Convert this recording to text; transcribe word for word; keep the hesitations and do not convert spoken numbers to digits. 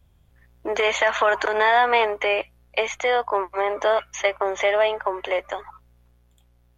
Desafortunadamente, este documento se conserva incompleto.